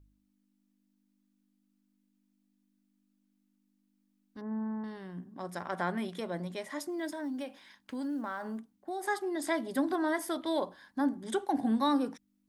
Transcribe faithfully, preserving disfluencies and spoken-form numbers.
음, 맞아. 아, 나는 이게 만약에 사십 년 사는 게 돈 많고 사십 년 살기 이 정도만 했어도 난 무조건 건강하게